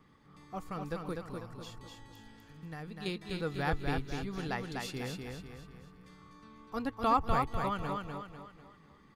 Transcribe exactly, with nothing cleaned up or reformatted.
or from the quick launch. Navigate to the web page you would like to share. On the top right corner,